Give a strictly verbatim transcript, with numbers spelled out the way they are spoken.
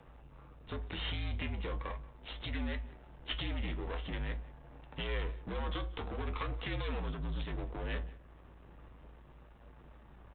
ちょっと引いてみちゃうか。引きでね、引きで見ていこうか。引きでね。いえ、でもちょっとここで関係ないものをちょっと移していこう。こうね。